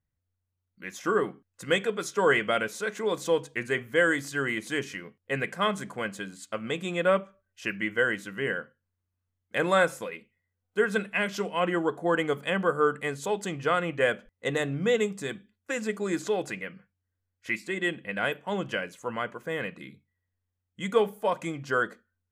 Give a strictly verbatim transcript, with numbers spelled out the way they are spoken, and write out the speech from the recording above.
It's true. To make up a story about a sexual assault is a very serious issue, and the consequences of making it up should be very severe. And lastly, there's an actual audio recording of Amber Heard insulting Johnny Depp and admitting to physically assaulting him. She stated, and I apologize for my profanity. You go fucking jerk.